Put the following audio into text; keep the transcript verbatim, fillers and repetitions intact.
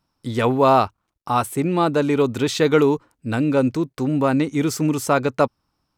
ಯವ್ವಾ ಆ ಸಿನ್ಮಾದಲ್ಲಿರೋ ದೃಶ್ಯಗಳು ನಂಗಂತೂ ತುಂಬಾನೇ ಇರುಸುಮುರುಸಾಗತ್ತಪ್.